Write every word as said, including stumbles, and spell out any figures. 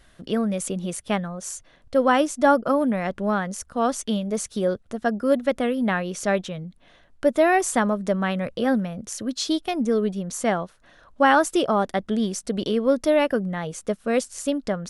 illness in his kennels, the wise dog owner at once calls in the skill of a good veterinary surgeon. But there are some of the minor ailments which he can deal with himself, whilst he ought at least to be able to recognize the first symptoms